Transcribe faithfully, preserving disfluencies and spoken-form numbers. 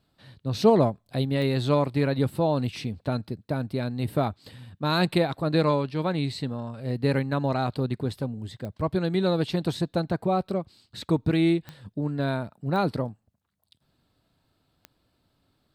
non solo ai miei esordi radiofonici tanti, tanti anni fa, ma anche a quando ero giovanissimo ed ero innamorato di questa musica. Proprio nel millenovecentosettantaquattro scoprì un, un altro